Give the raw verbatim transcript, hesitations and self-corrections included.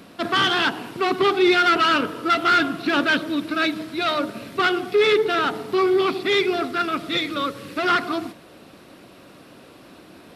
Para, no podría lavar la mancha de su traición, maldita por los siglos de los siglos, la